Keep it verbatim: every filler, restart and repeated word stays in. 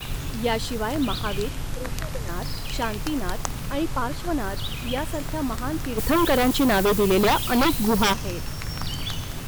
याशिवाय महावीर, ऋषभनाथ, शांतीनाथ आणि पार्श्वनाथ यासारख्या महान तीर्थंकरांची नावे दिलेल्या अनेक गुहा आहेत.